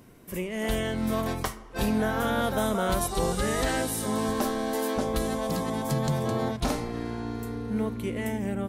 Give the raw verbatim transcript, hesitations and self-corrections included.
Friendo y nada más por eso no quiero